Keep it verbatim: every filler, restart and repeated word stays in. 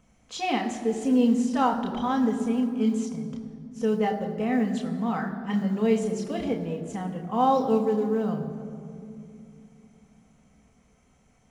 Chance the singing stopped upon the same instant, so that the Baron's remark and the noise his foot had made sounded all over the room.